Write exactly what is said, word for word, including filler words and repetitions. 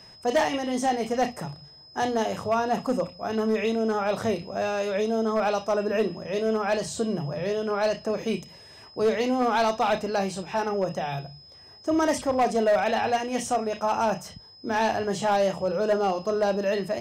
فدائما الإنسان يتذكر أن إخوانه كثر وأنهم يعينونه على الخير ويعينونه على طلب العلم ويعينونه على السنة ويعينونه على التوحيد ويعينونه على طاعة الله سبحانه وتعالى. ثم نشكر الله جل وعلا على أن يسر لقاءات مع المشايخ والعلماء وطلاب العلم.